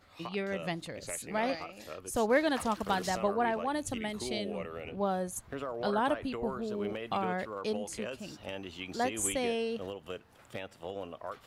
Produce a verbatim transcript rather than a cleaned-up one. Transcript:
you're tub. adventurous, right? So we're going to talk about that. But what I wanted like to mention cool was a lot of people who are into kink. And as you can Let's see, we say get a little bit fanciful and artful